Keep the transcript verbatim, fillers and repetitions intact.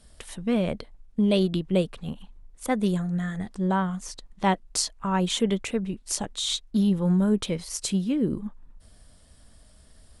"Forbid, Lady Blakeney," said the young man at last, "that I should attribute such evil motives to you."